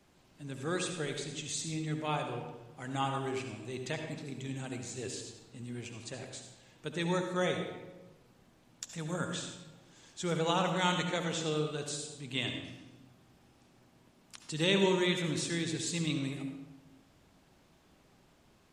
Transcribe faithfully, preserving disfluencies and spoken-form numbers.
And the verse breaks that you see in your Bible are not original. They technically do not exist in the original text. But they work great. It works. So we have a lot of ground to cover, so let's begin. Today we'll read from a series of seemingly